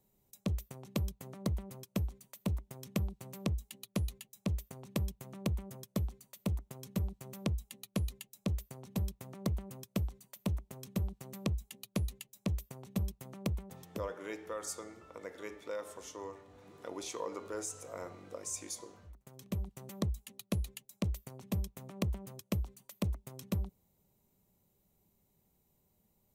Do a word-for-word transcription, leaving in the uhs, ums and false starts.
You are a great person and a great player for sure. I wish you all the best and I see you soon.